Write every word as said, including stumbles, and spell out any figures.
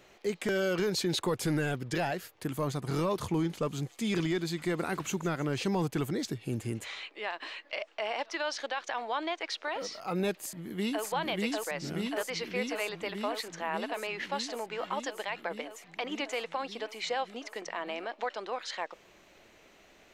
Ik uh, run sinds kort een uh, bedrijf. De telefoon staat roodgloeiend, loopt als een tierenlier. Dus ik uh, ben eigenlijk op zoek naar een uh, charmante telefoniste. Hint, hint. Ja, uh, hebt u wel eens gedacht aan OneNet Express? Uh, Annette wie? Uh, OneNet wie? Express. Wie? Dat is een virtuele wie? telefooncentrale wie? waarmee u vast en mobiel altijd bereikbaar bent. En ieder telefoontje dat u zelf niet kunt aannemen, wordt dan doorgeschakeld.